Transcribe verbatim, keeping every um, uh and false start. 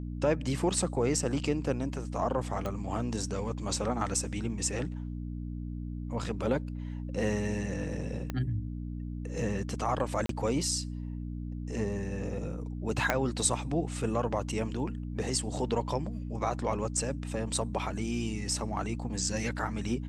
طيب دي فرصة كويسة ليك انت ان انت تتعرف على المهندس دوت مثلا على سبيل المثال، واخد بالك؟ آه مم. آه تتعرف عليه كويس، آه وتحاول تصاحبه في الاربع ايام دول، بحيث وخد رقمه وابعت له على الواتساب، فاهم؟ صبح عليه، سلام عليكم، ازيك، عامل ايه،